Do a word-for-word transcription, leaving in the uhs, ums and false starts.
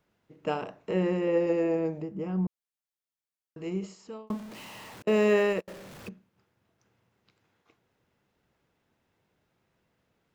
Aspetta, eh, vediamo adesso. Eh,